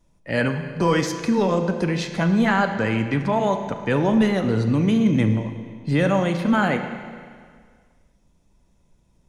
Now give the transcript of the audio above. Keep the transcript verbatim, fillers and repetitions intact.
Eram dois quilômetros de caminhada e de volta, pelo menos, no mínimo. Geralmente mais.